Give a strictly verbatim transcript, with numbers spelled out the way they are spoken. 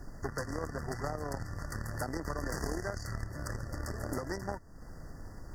superior del juzgado también fueron destruidas. Lo mismo